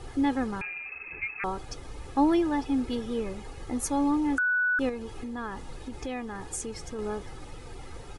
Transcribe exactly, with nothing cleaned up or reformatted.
Never mind, I thought. Only let him be here, and so long as here he cannot, he dare not cease to love.